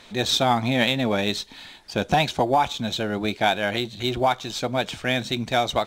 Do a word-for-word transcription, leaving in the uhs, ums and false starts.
this song here anyways. So thanks for watching us every week out there. He's, he's watching so much, friends, he can tell us what